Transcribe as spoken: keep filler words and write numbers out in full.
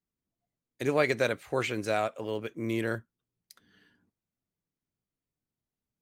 I do like it that it portions out a little bit neater.